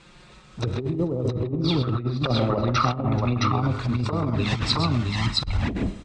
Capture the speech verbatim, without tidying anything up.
The video evidence is released on electronic media confirmed the answer.